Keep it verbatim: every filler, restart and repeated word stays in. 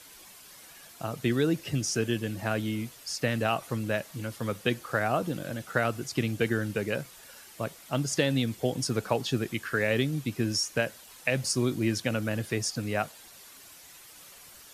Uh, be really considered in how you stand out from that, you know, from a big crowd and a, and a crowd that's getting bigger and bigger. Like, understand the importance of the culture that you're creating, because that absolutely is going to manifest in the out